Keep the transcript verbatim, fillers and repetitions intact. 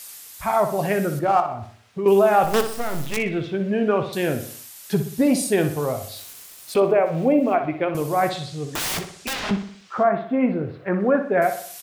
Powerful hand of God who allowed His Son Jesus, who knew no sin, to be sin for us, so that we might become the righteousness of God in Christ Jesus. And with that,